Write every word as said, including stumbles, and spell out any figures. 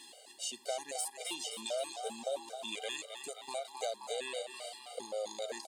și care sprijină în mod direct marca de